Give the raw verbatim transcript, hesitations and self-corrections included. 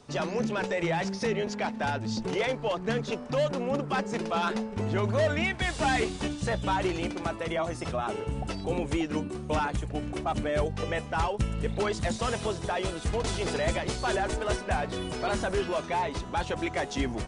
Tinha muitos materiais que seriam descartados. E é importante todo mundo participar. Jogou limpo, hein, pai? Separe e limpe o material reciclável, como vidro, plástico, papel, metal. Depois é só depositar em um dos pontos de entrega espalhados pela cidade. Para saber os locais, baixe o aplicativo.